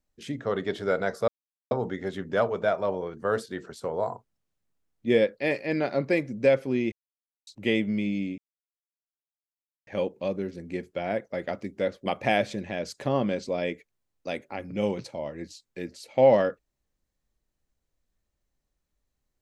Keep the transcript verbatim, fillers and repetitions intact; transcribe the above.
cheat code to get you that next level because you've dealt with that level of adversity for so long. Yeah, and, and I think that definitely gave me help others and give back. Like, I think that's my passion has come as like, like I know it's hard. It's it's hard.